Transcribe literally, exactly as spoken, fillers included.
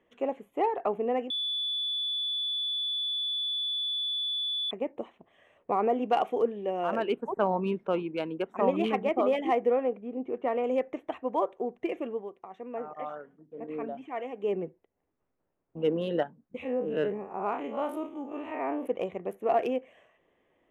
مشكله في السعر او في ان انا اجيب حاجات تحفه. وعمل لي بقى فوق ال عمل ايه في الصواميل؟ طيب يعني جاب عامل لي صواميل حاجات نضيفه اللي هي قصدي. الهيدرونيك دي اللي انت قلتي عليها، اللي هي بتفتح ببطء وبتقفل ببطء عشان ما تبقاش اه دي ما جميله. تحمليش عليها جامد. جميله. دي حلوه جدا. آه، عايز بقى صورته وكل حاجه عنه في الاخر، بس بقى ايه